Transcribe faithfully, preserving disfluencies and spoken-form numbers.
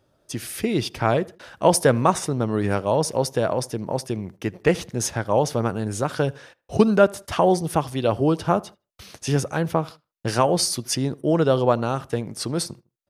die Fähigkeit, aus der Muscle Memory heraus, aus, der, aus, dem, aus dem Gedächtnis heraus, weil man eine Sache hunderttausendfach wiederholt hat, sich das einfach rauszuziehen, ohne darüber nachdenken zu müssen.